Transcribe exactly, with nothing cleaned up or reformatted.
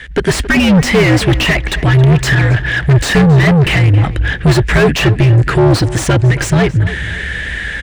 But the springing tears were checked by new terror when two men came up whose approach had been the cause of the sudden excitement.